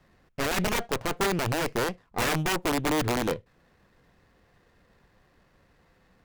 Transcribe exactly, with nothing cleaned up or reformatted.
এনেবিলাক কথা কৈ মাহীয়েকে আৰম্ভ কৰিবলৈ ধৰিলে।